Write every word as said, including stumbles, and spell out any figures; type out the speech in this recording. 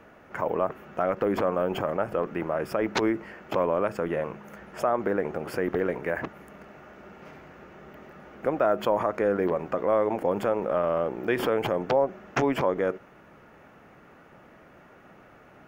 球啦。但係對上兩場呢，就連埋西杯在內呢，就贏三比零同四比零嘅。咁但係作客嘅利雲特啦，咁講真誒、呃，你上場波杯賽嘅